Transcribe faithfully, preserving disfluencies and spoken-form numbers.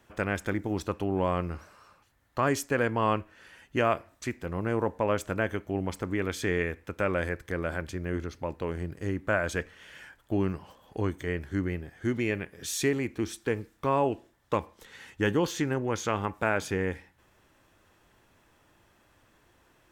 että näistä lipuista tullaan taistelemaan. Ja sitten on eurooppalaista näkökulmasta vielä se, että tällä hetkellähän sinne Yhdysvaltoihin ei pääse kuin oikein hyvin, hyvien selitysten kautta. Ja jos sinne U S Ahan pääsee